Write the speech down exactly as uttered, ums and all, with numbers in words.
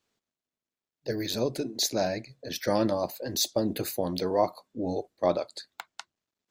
The resultant slag is drawn off and spun to form the rock wool product.